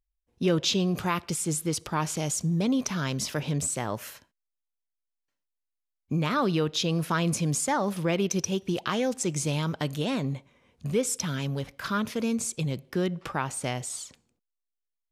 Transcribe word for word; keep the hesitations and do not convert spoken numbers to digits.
Youqing practices this process many times for himself. Now Youqing finds himself ready to take the I E L T S exam again, this time with confidence in a good process.